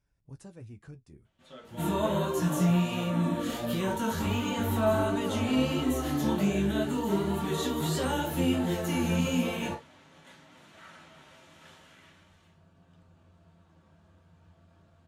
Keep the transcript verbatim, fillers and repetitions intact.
whatever he could do.